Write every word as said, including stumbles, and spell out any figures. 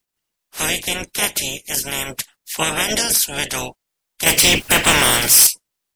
Hurricane Katy is named for Wendell's widow, Katy Pepermans.